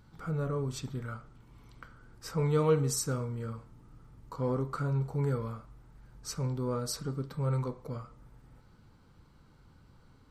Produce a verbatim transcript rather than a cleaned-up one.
판하러 오시리라. 성령을 믿사오며 거룩한 공예와 성도와 서로 교통하는 것과